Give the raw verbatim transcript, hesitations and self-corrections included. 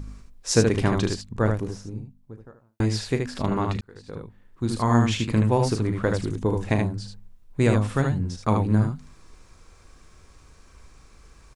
said the Countess breathlessly, with her eyes fixed on Monte Cristo, whose arm she convulsively pressed with both hands. "We are friends, are we not?"